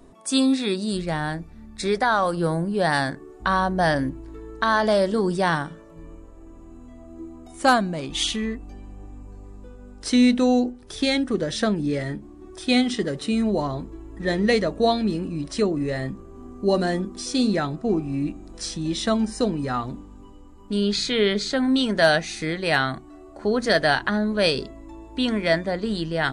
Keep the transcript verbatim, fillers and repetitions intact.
今日亦然，直到永远。阿们。阿肋路亚。赞美诗。基督，天主的圣言，天使的君王，人类的光明与救援，我们信仰不渝，齐声颂扬。你是生命的食粮，苦者的安慰，病人的力量。